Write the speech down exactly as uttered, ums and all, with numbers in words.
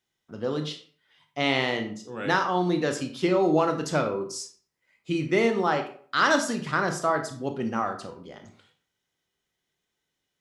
the village. And right. not only does he kill one of the toads, he then like honestly kind of starts whooping Naruto again.